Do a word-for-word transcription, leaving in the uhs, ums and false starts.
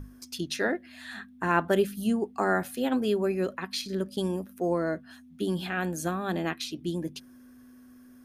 teacher. Uh, but if you are a family where you're actually looking for being hands on and actually being the